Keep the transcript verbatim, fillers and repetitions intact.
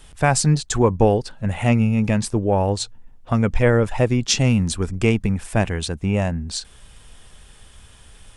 Fastened to a bolt and hanging against the walls hung a pair of heavy chains with gaping fetters at the ends.